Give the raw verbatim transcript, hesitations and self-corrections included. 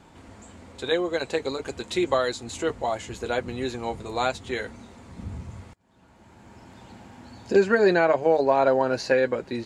Today we're going to take a look at the T-bars and strip washers that I've been using over the last year. There's really not a whole lot I want to say about these